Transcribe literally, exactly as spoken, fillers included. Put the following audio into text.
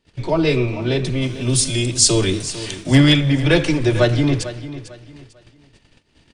Calling, let me loosely, sorry, we will be breaking the virginity.